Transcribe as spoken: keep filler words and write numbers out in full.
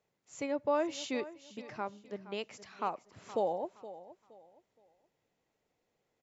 Singapore should become the next hub for